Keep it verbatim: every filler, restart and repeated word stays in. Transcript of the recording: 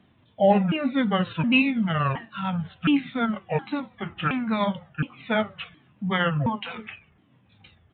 All music was dinner and Stephen took the drink except where noted.